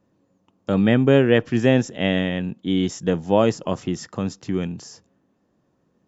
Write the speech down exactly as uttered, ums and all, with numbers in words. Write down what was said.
a member represents and is the voice of his constituents